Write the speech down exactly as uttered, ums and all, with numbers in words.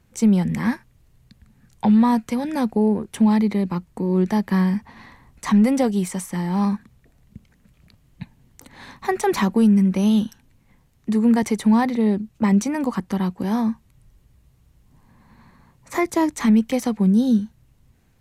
쯤이었나? 엄마한테 혼나고 종아리를 맞고 울다가 잠든 적이 있었어요. 한참 자고 있는데 누군가 제 종아리를 만지는 것 같더라고요. 살짝 잠이 깨서 보니